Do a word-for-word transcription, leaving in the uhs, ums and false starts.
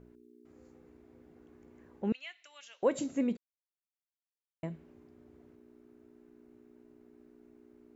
У меня тоже очень замечательное.